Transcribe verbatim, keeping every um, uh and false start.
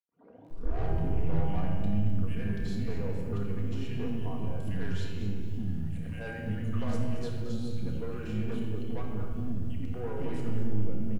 And having been caught in the flourishings with plunder, he bore away from you and